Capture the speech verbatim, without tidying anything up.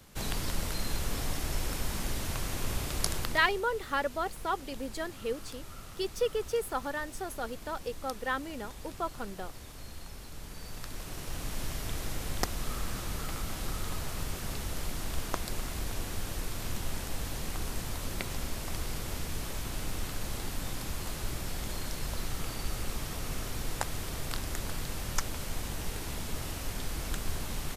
Diamond harbour subdivision ହେଉଛି କିଛି କିଛି ସହରାଂଶ ସହିତ ଏକ ଗ୍ରାମୀଣ ଉପଖଣ୍ଡ ।